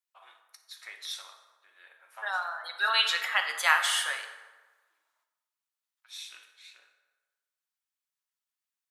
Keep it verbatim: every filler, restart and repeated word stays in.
嗯，可以吃了，对不对？很放心。对啊，也不用一直看着加水。是是。